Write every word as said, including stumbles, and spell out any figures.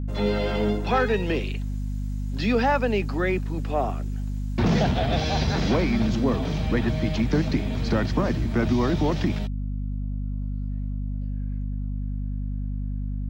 Pardon me. Do you have any Grey Poupon? Wayne's World, rated P G thirteen, starts Friday, February fourteenth.